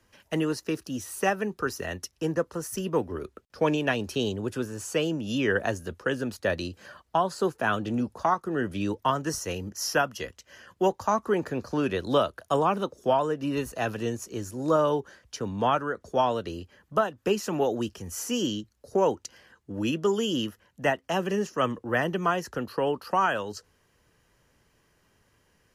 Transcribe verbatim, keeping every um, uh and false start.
and it was fifty-seven percent in the placebo group. twenty nineteen, which was the same year as the PRISM study, also found a new Cochrane review on the same subject. Well, Cochrane concluded, look, a lot of the quality of this evidence is low to moderate quality, but based on what we can see, quote, we believe that evidence from randomized controlled trials